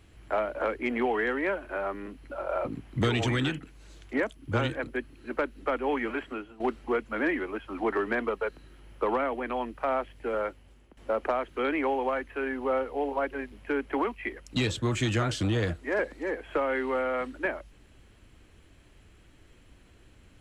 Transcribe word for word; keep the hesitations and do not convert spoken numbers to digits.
uh, uh, in your area. Um, uh, Burnington Wynyard? Yep, uh, but, but but all your listeners would, would, many of your listeners would remember that the rail went on past uh, uh, past Burnie all the way to uh, all the way to, to, to Wiltshire. Yes, Wiltshire Junction. Yeah. Yeah, yeah. So um, now,